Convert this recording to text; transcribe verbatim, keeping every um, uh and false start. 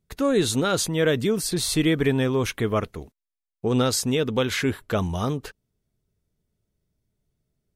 Кто из нас не родился с серебряной ложкой во рту? У нас нет больших команд,